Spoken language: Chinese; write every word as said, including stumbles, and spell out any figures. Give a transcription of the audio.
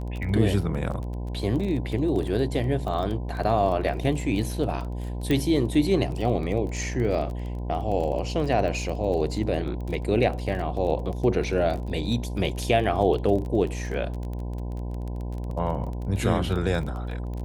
频率是怎么样？频率频率，我觉得健身房达到两天去一次吧。最近最近两天我没有去，然后剩下的时候我基本每隔两天，然后或者是每一每天，然后我都过去。哦，你主要是练哪里？